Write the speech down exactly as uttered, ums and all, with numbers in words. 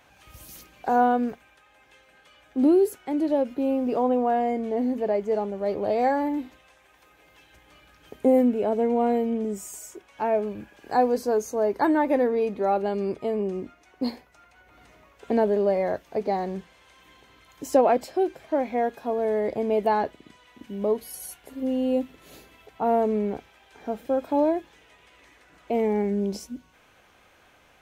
Um, Luz ended up being the only one that I did on the right layer. In the other ones, I, I was just like, I'm not gonna redraw them in another layer again. So I took her hair color and made that mostly um, her fur color. And